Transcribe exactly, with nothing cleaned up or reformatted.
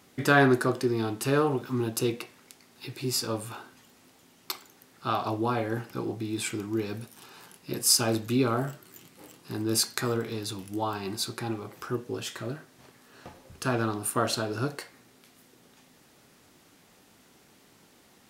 Die on the Coq de Leon tail, I'm going to take a piece of uh, a wire that will be used for the rib. It's size B R, and this color is wine, so kind of a purplish color. Tie that on the far side of the hook.